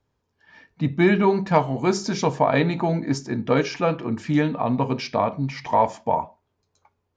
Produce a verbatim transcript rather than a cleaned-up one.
Die Bildung terroristischer Vereinigungen ist in Deutschland und vielen anderen Staaten strafbar.